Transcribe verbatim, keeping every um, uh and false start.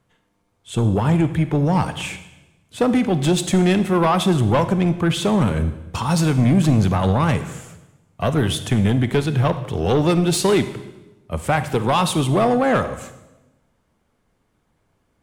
So why do people watch? Some people just tune in for Ross's welcoming persona and positive musings about life. Others tune in because it helped lull them to sleep, a fact that Ross was well aware of.